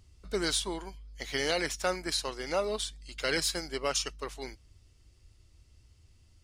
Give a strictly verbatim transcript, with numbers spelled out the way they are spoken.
Los cráteres del sur en general están desordenados y carecen de valles profundos.